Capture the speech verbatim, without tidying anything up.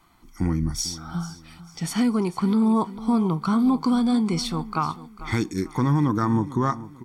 思います。はあ、じゃあ最後にこの本の眼目は何でしょうか。はい、この本の眼目は